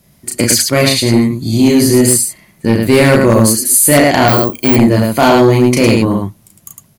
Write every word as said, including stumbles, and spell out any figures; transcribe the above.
expression uses the variables set out in the following table.